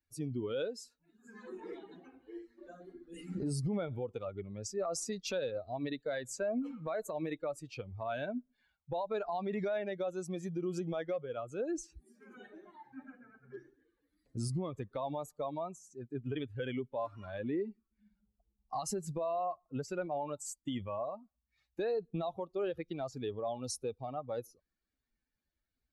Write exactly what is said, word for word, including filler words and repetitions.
Ինձ ես զգում եմ որտեղ է գնում ես, ասի չէ, Ամերիկայից եմ, բայց ամերիկացի չեմ, հայ եմ, բաբեր Ամերիկային եկած ես մեզի դրուզիկ մայգա բերած ես։ Զգում եմ թե կամանց կամանց այդ լրիվ հրելու պահն է, էլի։ Ասեց բա լսել եմ անունը Ստիվ է, դե նախորդ օրը եղեկին ասել էի, որ անունը Ստեփան է, բայց